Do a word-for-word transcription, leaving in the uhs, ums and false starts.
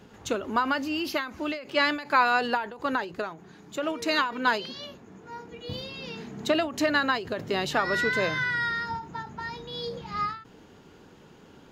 चलो मामा जी शैम्पू लेके आए, मैं लाडो को नाई कराऊं। चलो उठे आप नाई, चलो उठे ना नाई करते हैं। शाबाश उठे।